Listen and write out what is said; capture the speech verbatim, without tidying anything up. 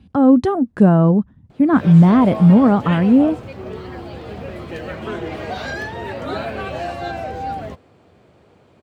Oh, don't go. You're not mad at Nora, are you?